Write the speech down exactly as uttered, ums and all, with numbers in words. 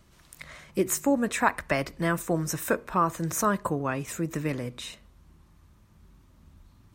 Its former track bed now forms a footpath and cycleway through the village.